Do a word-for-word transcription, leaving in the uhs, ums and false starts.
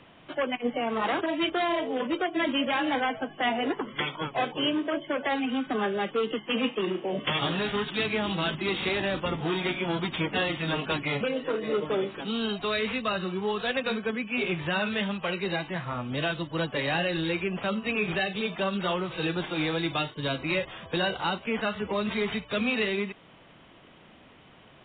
Opponent है हमारा, तो भी तो वो भी तो अपना जी जान लगा सकता है ना। और टीम को छोटा नहीं समझना चाहिए किसी भी टीम को। हमने सोच लिया कि हम भारतीय शेर है, पर भूल गए कि वो भी चीता है श्रीलंका के। बिल्कुल बिल्कुल। हम्म तो ऐसी बात होगी। वो होता है ना कभी कभी कि एग्जाम में हम पढ़ के जाते हैं, हाँ मेरा तो पूरा तैयार है, लेकिन something exactly comes out of syllabus, तो ये वाली बात हो जाती है। फिलहाल आपके हिसाब से कौन सी ऐसी कमी रहेगी